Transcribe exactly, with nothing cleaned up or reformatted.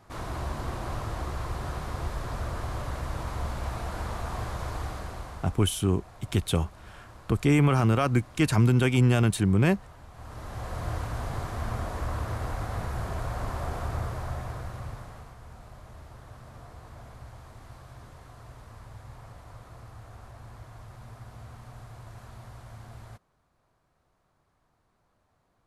아, 볼 수 있겠죠. 또 게임을 하느라 늦게 잠든 적이 있냐는 질문에